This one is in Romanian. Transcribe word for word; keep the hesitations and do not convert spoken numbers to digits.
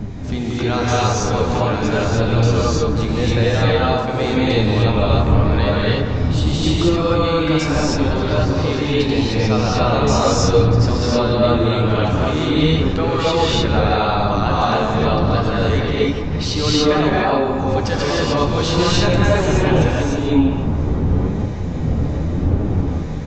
Fiindcă să jignesc de era o femeie nu la probleme și știu că ca să se durează femeile și să să se vadă din grafii, pe o și la bate, la bate de ei și o liane au făcea ce să facă și o liane